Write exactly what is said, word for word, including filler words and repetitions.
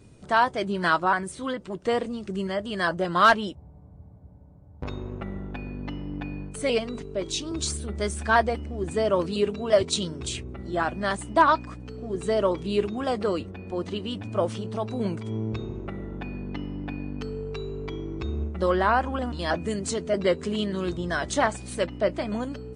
Tate din avansul puternic din Edina de Mari. S and P cinci sute scade cu zero virgulă cinci, iar Nasdaq, cu zero virgulă doi, potrivit Profitro. Dolarul mi-a încete declinul din această săptămână,